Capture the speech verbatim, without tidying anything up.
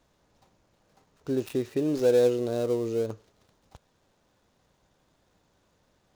включи фильм заряженное оружие